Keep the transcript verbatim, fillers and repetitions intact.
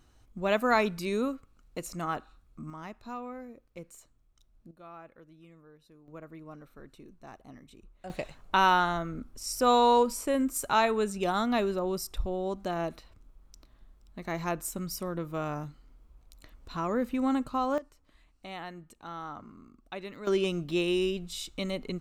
whatever I do, it's not my power, it's God or the universe or whatever you want to refer to, that energy. Okay. Um, so since I was young, I was always told that like I had some sort of a power, if you want to call it. And um, I didn't really engage in it in